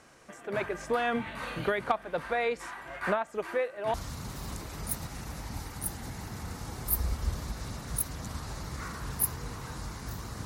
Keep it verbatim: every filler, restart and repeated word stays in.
To make it slim, great cuff at the base, nice little fit. It all